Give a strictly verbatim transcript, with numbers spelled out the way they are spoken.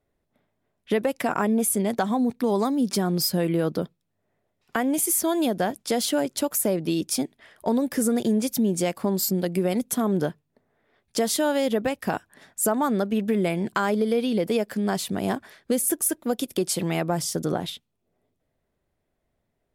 Rebecca annesine daha mutlu olamayacağını söylüyordu. Annesi Sonia da Joshua'yı çok sevdiği için onun kızını incitmeyeceği konusunda güveni tamdı. Joshua ve Rebecca zamanla birbirlerinin aileleriyle de yakınlaşmaya ve sık sık vakit geçirmeye başladılar.